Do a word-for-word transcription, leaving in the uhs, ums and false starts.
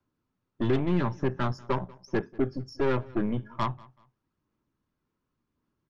L'aimer en cet instant, cette petite sœur de Mithra!